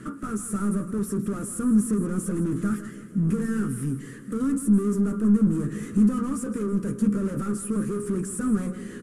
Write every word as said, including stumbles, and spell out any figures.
passava por situação de segurança alimentar grave, antes mesmo da pandemia. Então, a nossa pergunta aqui, para levar a sua reflexão, é: